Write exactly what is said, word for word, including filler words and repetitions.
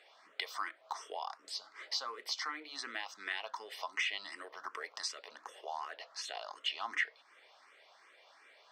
different quads. So it's trying to use a mathematical function in order to break this up into quad-style geometry.